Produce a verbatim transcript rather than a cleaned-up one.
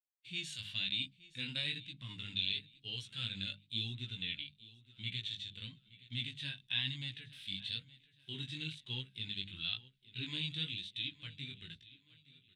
He safari രണ്ടായിരത്തി പന്ത്രണ്ടിലെ ഓസ്കാറിന് യോഗ്യത നേടി. മികച്ച ചിത്രം, മികച്ച ആനിമേറ്റഡ് ഫീച്ചർ, ഒറിജിനൽ സ്കോർ എന്നിവയ്ക്കുള്ള റിമൈൻഡർ ലിസ്റ്റിൽ പട്ടികപ്പെടുത്തി.